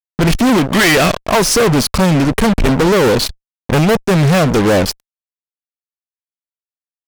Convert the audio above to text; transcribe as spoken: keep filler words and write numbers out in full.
But if you agree, I'll, I'll sell this claim to the company below us, and let them have the rest.